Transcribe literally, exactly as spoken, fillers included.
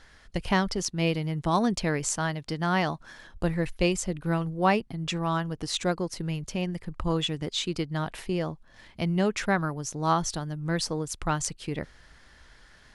The Countess made an involuntary sign of denial, but her face had grown white and drawn with the struggle to maintain the composure that she did not feel, and no tremor was lost on the merciless prosecutor.